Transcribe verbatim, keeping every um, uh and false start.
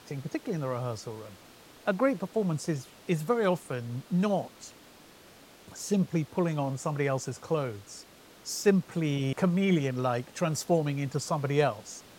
particularly in the rehearsal room. A great performance is, is very often not simply pulling on somebody else's clothes, simply chameleon-like transforming into somebody else.